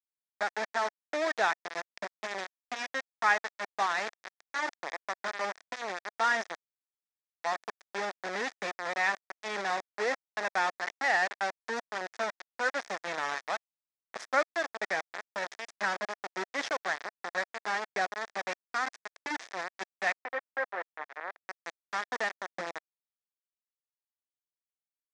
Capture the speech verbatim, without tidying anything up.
that we held four documents containing standard private advice and counsel from her most senior advisors. Also reveals the newspaper had asked for emails with and about the head of Lutheran Social Services in Iowa. The spokesman for the government says he's counted as a judicial branch to recognize governors have a constitutional executive privilege order and confidential communication.